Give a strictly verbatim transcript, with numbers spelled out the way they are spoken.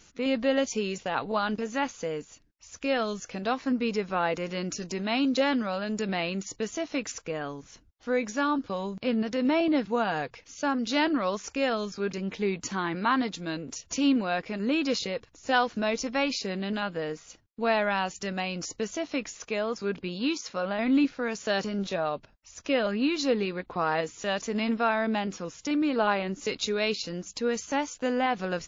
The abilities that one possesses. Skills can often be divided into domain-general and domain-specific skills. For example, in the domain of work, some general skills would include time management, teamwork and leadership, self-motivation and others, whereas domain-specific skills would be useful only for a certain job. Skill usually requires certain environmental stimuli and situations to assess the level of